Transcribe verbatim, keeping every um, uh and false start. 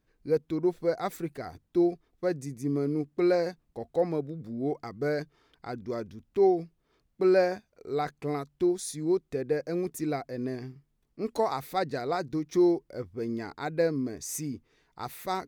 ɣetoɖoƒe Afrika to ƒe didimenu kple kɔkɔme bubuwo abe Aduadu to kple Lakla to siwo te ɖe eŋuti la ene. Ŋkɔ Afaja la do tso eʋenya aɖe me si afã